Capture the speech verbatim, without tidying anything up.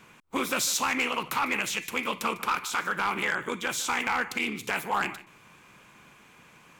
Who's the slimy little communist, you twinkle-toed cocksucker down here who just signed our team's death warrant?